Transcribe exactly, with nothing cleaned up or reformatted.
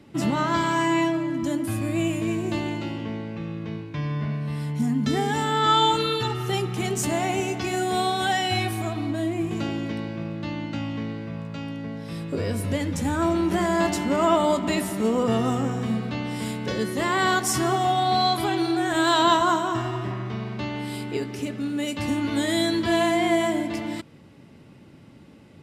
wild and free, and now nothing can take you away from me. We've been down that road before, but that's over now. You keep me coming back.